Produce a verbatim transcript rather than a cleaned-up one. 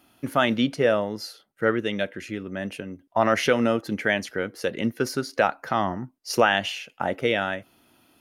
You can find details for everything Doctor Sheila mentioned on our show notes and transcripts at infosys dot com slash I K I.